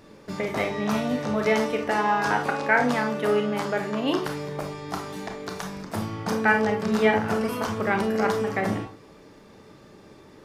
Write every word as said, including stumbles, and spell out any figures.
Seperti ini, kemudian kita tekan yang join member nih, tekan lagi ya, harus kurang keras nekanya.